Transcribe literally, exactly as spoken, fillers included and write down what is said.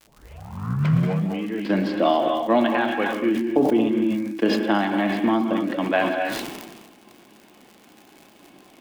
Meters installed. We're only halfway through. Hoping this time next month I can come back.